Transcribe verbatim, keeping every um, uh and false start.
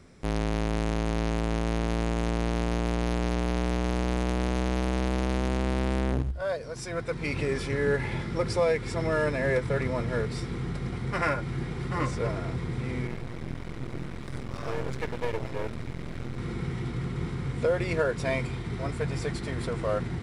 Alright, let's see what the peak is here. Looks like somewhere in the area of thirty-one hertz. Let's, uh, view. Uh, let's get the data window. thirty hertz, Hank. one fifty-six point two so far.